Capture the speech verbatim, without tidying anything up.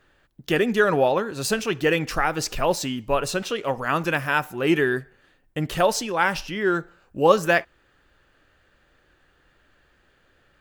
Getting Darren Waller is essentially getting Travis Kelce, but essentially a round and a half later. And Kelce last year was that